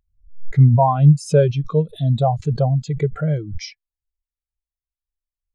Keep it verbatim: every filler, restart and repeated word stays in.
Combined surgical and orthodontic approach.